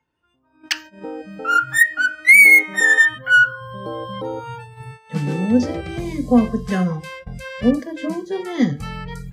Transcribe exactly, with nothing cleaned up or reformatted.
上手ね、コアコちゃん。ほんと上手ね。